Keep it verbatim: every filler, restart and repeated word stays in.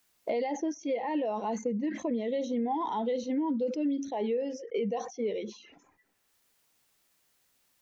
Elle associait alors à ces deux premiers régiments un régiment d'automitrailleuses et d'artillerie.